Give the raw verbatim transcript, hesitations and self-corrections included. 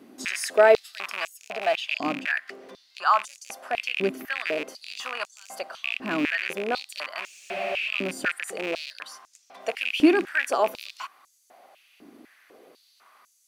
to describe printing a three-dimensional object. The object is printed with filament, usually a plastic compound that is melted and laid on the surface in layers. The computer prints off of a